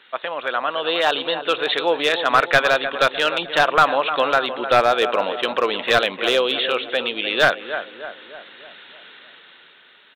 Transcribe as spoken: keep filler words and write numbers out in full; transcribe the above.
Hacemos de la mano de Alimentos de Segovia, esa marca de la Diputación, y charlamos con la diputada de Promoción Provincial, Empleo y Sostenibilidad.